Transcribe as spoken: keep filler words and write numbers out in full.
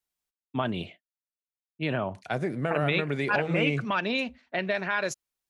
money. You know, I think remember, I make, remember the how only to make money and then how to